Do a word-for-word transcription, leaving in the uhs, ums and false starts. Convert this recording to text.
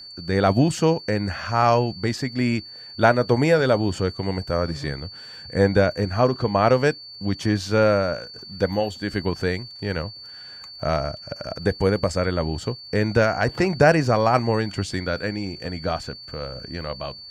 del abuso and how basically la anatomía del abuso es como me estaba diciendo, and uh, and how to come out of it, which is uh, the most difficult thing, you know, uh, después de pasar el abuso. And uh, I think that is a lot more interesting than any any gossip, uh, you know, about